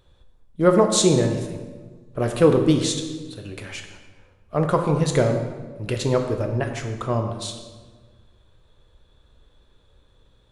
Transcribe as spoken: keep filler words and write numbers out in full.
"You have not seen anything, but I've killed a beast," said Lukashka, uncocking his gun and getting up with unnatural calmness.